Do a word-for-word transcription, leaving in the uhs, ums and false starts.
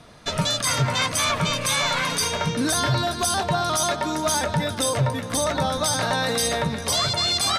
लाल बाबा गुआ के धोती खोलवाए